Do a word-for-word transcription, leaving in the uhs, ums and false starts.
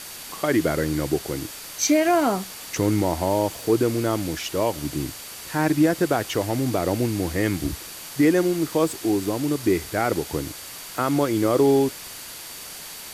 کاری برای اینا بکنی. چرا؟ چون ماها خودمونم مشتاق بودیم. تربیت بچه هامون برامون مهم بود. دلمون میخواست اوضاعمون رو بهتر بکنیم. اما اینا رو